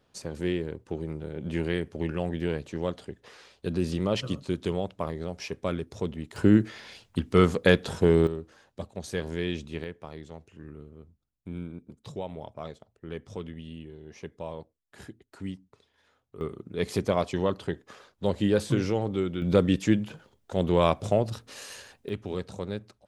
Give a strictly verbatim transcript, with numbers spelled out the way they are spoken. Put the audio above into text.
observer pour une durée, pour une longue durée. Tu vois le truc. Il y a des images qui te, te montrent, par exemple, je sais pas, les produits crus, ils peuvent être euh, bah, conservés, je dirais, par exemple, euh, n- trois mois, par exemple. Les produits, euh, je sais pas, cru- cuits, euh, et cetera. Tu vois le truc. Donc, il y a ce Oui. genre de, de- d'habitude qu'on doit apprendre. Et pour être honnête,